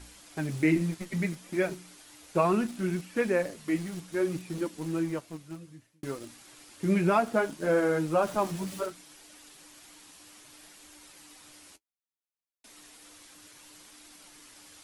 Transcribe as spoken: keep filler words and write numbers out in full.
hani belli bir plan, dağınık gözükse de belli bir plan içinde bunların yapıldığını düşünüyorum. Çünkü zaten e, zaten bunlar